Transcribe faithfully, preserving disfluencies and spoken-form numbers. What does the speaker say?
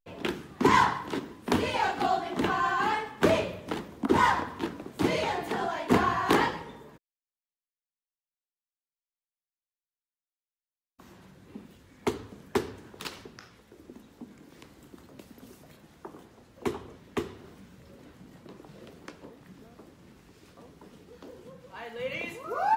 Ladies,